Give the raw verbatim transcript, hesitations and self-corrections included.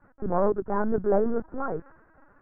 Tomorrow began the blameless life